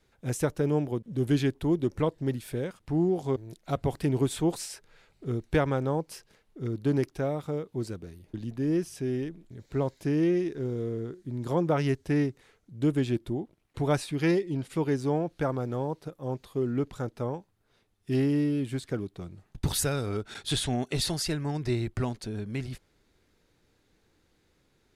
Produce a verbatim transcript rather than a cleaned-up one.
un certain nombre de végétaux, de plantes mellifères pour euh, apporter une ressource euh, permanente euh, de nectar euh, aux abeilles. L'idée, c'est planter euh, une grande variété de végétaux pour assurer une floraison permanente entre le printemps et jusqu'à l'automne. Pour ça, euh, ce sont essentiellement des plantes mellifères.